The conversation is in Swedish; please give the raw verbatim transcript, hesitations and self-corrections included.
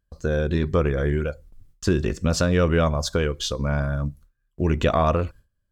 Att, eh, det börjar ju rätt tidigt. Men sen gör vi ju annat skoj också med olika arr.